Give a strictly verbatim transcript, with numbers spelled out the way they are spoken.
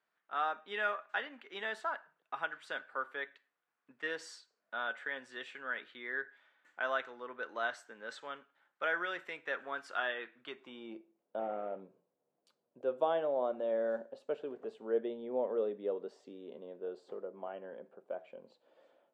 Uh, you know, I didn't. You know, it's not one hundred percent perfect. This uh, transition right here, I like a little bit less than this one. But I really think that once I get the um, the vinyl on there, especially with this ribbing, you won't really be able to see any of those sort of minor imperfections.